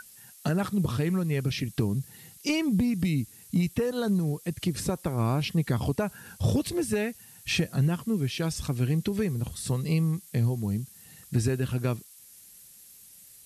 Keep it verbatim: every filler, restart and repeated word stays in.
אנחנו בחיים לא נהיה בשלטון, אם ביבי ייתן לנו את כבשת הרעש, ניקח אותה, חוץ מזה שאנחנו וש"ס חברים טובים, אנחנו שונאים הומואים, וזה דרך אגב,